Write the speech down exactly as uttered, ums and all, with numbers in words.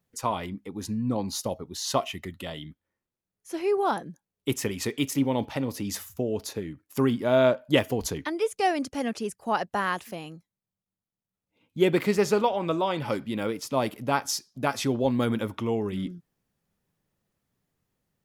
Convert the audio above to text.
time, it was non-stop. It was such a good game. So who won? Italy. So Italy won on penalties four two. Three, uh, yeah, four two. And is going to penalties quite a bad thing? Yeah, because there's a lot on the line, Hope. You know, it's like that's that's your one moment of glory. Mm.